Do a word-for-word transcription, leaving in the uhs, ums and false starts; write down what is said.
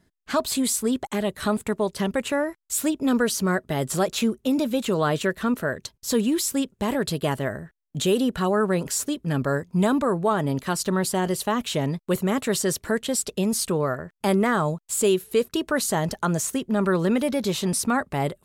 Helps you sleep at a comfortable temperature? Sleep Number Smart Beds let you individualize your comfort, so you sleep better together. J D Power ranks Sleep Number number one in customer satisfaction with mattresses purchased in-store. And now, save fifty percent on the Sleep Number Limited Edition Smart Bed